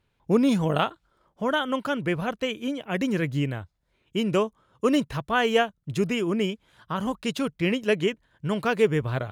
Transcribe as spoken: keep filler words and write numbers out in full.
ᱩᱱᱤ ᱦᱚᱲᱟᱜ ᱦᱚᱲᱟᱜ ᱱᱚᱝᱠᱟᱱ ᱵᱮᱣᱦᱟᱨ ᱛᱮ ᱤᱧ ᱟᱹᱰᱤᱧ ᱨᱟᱹᱜᱤᱭᱮᱱᱟ ᱾ ᱤᱧ ᱫᱚ ᱩᱱᱤᱧ ᱛᱷᱟᱯᱟ ᱟᱭᱟ ᱡᱩᱫᱤ ᱩᱱᱤ ᱟᱨᱦᱚᱸ ᱠᱤᱪᱷᱩ ᱴᱤᱲᱤᱡ ᱞᱟᱹᱜᱤᱫ ᱱᱚᱝᱠᱟᱜᱮᱭ ᱵᱮᱣᱦᱟᱨᱟ ᱾